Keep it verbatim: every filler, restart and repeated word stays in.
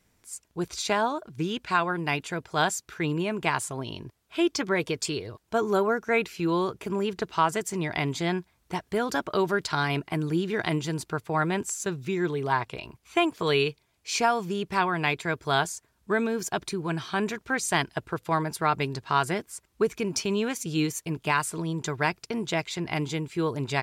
with Shell V-Power Nitro Plus Premium Gasoline. Hate to break it to you, but lower-grade fuel can leave deposits in your engine that build up over time and leave your engine's performance severely lacking. Thankfully, Shell V-Power Nitro Plus removes up to one hundred percent of performance-robbing deposits with continuous use in gasoline direct injection engine fuel injection